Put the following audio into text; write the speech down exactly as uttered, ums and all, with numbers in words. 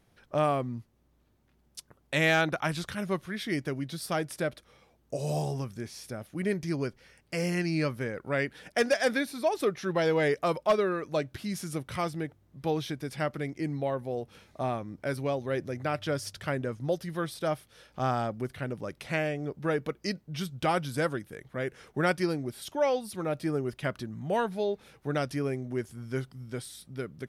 Um, and I just kind of appreciate that we just sidestepped all of this stuff. We didn't deal with any of it, right? And th- and this is also true, by the way, of other like pieces of cosmic bullshit that's happening in Marvel um, as well, right? Like not just kind of multiverse stuff uh, with kind of like Kang, right? But it just dodges everything, right? We're not dealing with Skrulls. We're not dealing with Captain Marvel. We're not dealing with the the the, the